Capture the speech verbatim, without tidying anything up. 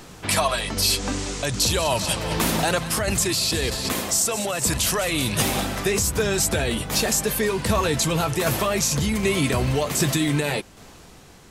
College, a job, an apprenticeship, somewhere to train. This Thursday, Chesterfield College will have the advice you need on what to do next.